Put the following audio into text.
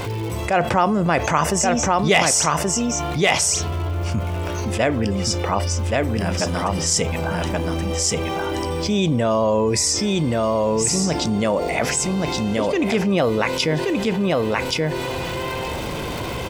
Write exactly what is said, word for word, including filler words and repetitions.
Got a problem with my prophecies? Got a problem yes. with my prophecies? Yes. If that really is a prophecy, if that really I've got nothing to say about it. I've got nothing to say about it. He knows. He knows. Seems like you know everything. Like you know. He's gonna give me a lecture. He's gonna give me a lecture.